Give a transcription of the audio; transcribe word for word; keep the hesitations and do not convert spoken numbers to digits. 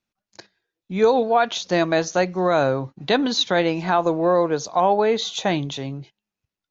You'll watch them as they grow, demonstrating how the world is always changing.